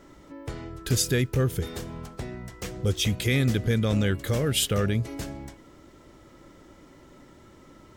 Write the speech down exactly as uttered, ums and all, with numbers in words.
to stay perfect. But you can depend on their cars starting.